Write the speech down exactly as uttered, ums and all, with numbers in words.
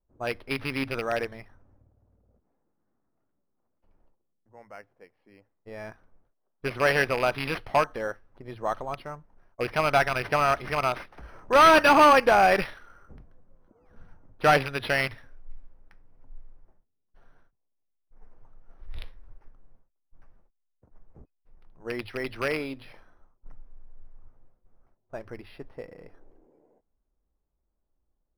Like, A T V to the right of me. I'm going back to take C. Yeah. Just right here to the left. He just parked there. Can you use rocket launcher him? Oh, he's coming back on. He's coming on. He's coming on us. Run! Oh, I died. Drives in the train. Rage, rage, rage. Playing pretty shitty.